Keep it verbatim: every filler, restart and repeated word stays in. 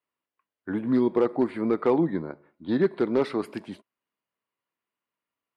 Людмила Прокофьевна Калугина – директор нашего статистического